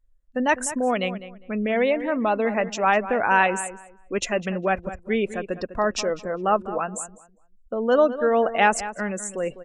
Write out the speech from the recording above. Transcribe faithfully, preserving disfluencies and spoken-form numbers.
The next morning, when Mary and her mother had dried their eyes, which had been wet with grief at the departure of their loved ones, the little girl asked earnestly,